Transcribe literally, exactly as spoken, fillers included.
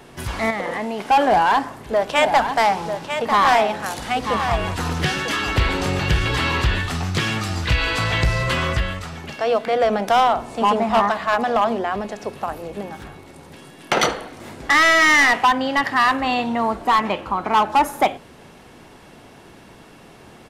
อ่าอันนี้ก็เหลือเหลือแค่แต่แต่งเหลือแค่ไทยค่ะให้กลิ่นไทยก็ยกได้เลยมันก็จริงๆพอกระทะมันร้อนอยู่แล้วมันจะสุกต่ออีกนิดนึงอะค่ะอ่าตอนนี้นะคะเมนูจานเด็ดของเราก็เสร็จ